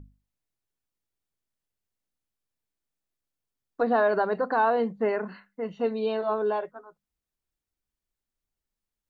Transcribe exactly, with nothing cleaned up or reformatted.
Pues la verdad me tocaba vencer ese miedo a hablar con